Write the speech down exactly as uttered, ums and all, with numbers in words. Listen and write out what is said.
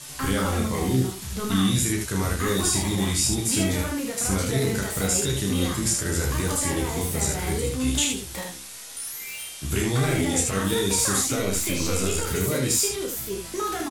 Прямо на полу и, изредка моргая седыми ресницами, смотрел, как проскакивают искры за дверцами плотно закрытой печи. Временами, не справляясь с усталостью, глаза закрывались,